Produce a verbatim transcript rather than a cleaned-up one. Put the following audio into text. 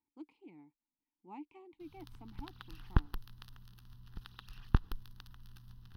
Look here. Why can't we get some help from her?